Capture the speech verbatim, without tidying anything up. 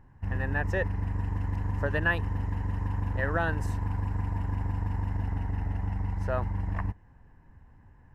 And then that's it for the night. It runs. So